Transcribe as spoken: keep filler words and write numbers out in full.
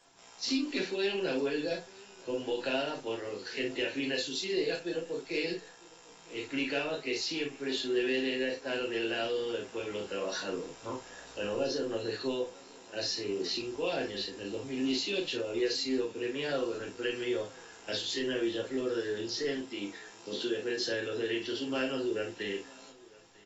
sin que fuera una huelga convocada por gente afín a sus ideas, pero porque él explicaba que siempre su deber era estar del lado del pueblo trabajador, ¿no? Bueno, Bayer nos dejó hace cinco años, en el dos mil dieciocho, había sido premiado con el premio Azucena Villaflor de Vincenti por su defensa de los derechos humanos durante